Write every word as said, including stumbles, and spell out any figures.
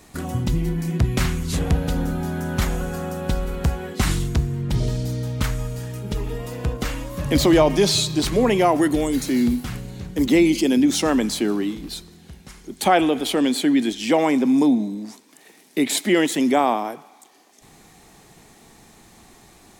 Community Church. And so, y'all, this, this morning, y'all, we're going to engage in a new sermon series. The title of the sermon series is Join the Move, Experiencing God